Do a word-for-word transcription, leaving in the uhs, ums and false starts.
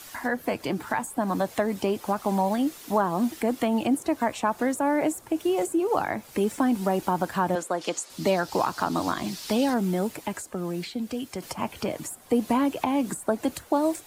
perfect impress them on the third date guacamole? Well, good thing Instacart shoppers are as picky as you are. They find ripe avocados like it's their guac on the line. They are milk expiration date detectives. They bag eggs like the twelve